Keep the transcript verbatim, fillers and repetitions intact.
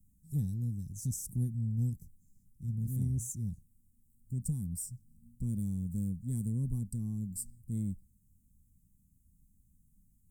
Yeah, I love that. It's just squirting milk in my yeah. face. Yeah. Good times. But, uh, the, yeah, the robot dogs, they...